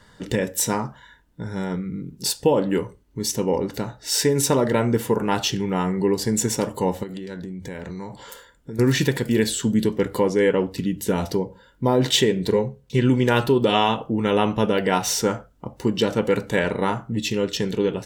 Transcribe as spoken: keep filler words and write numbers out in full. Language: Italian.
altezza, ehm, spoglio questa volta, senza la grande fornace in un angolo, senza i sarcofagi all'interno. Non riuscite a capire subito per cosa era utilizzato, ma al centro, illuminato da una lampada a gas appoggiata per terra vicino al centro della